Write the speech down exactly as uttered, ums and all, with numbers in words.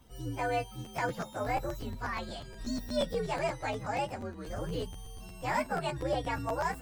戰鬥嘅節奏速度咧都算快嘅。P C 嘅招就咧櫃台咧就會回到血，有一個嘅每日任務啦。